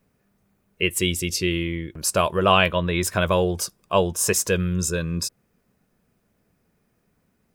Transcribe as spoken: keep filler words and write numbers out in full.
it's easy to start relying on these kind of old old systems and